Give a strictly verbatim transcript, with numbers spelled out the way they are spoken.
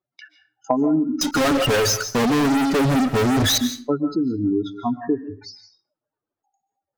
Following its broadcast, Radio Ukraine has produced positive reviews from critics.